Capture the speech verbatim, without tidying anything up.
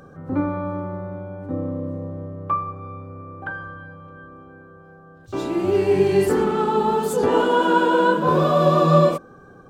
Jesus, Lamb of